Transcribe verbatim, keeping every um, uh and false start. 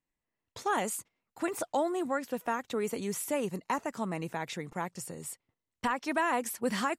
Plus, Quince only works with factories that use safe and ethical manufacturing practices. Pack your bags with high